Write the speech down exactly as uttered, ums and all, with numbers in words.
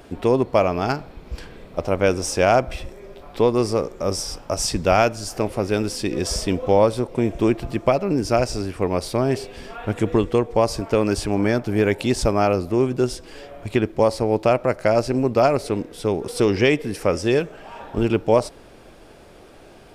em todo o Paraná, através da SEAB. Todas as, as cidades estão fazendo esse, esse simpósio com o intuito de padronizar essas informações, para que o produtor possa, então, nesse momento, vir aqui, sanar as dúvidas, para que ele possa voltar para casa e mudar o seu, seu, seu jeito de fazer, onde ele possa